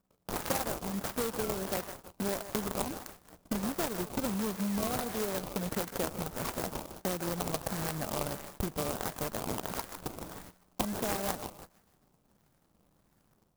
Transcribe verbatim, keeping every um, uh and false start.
started when Steve was like, well, is it done? No, you gotta be kidding. You have no idea what it's going to take to accomplish this, or the amount of time that all the people are actually doing this. And so I went,